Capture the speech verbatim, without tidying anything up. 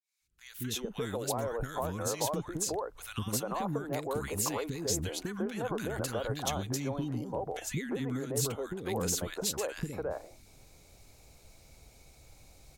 The official wireless partner of Odyssey Sports. With an awesome network and great savings, there's never been a better time to join T-Mobile. Visit your neighborhood store to make the switch today.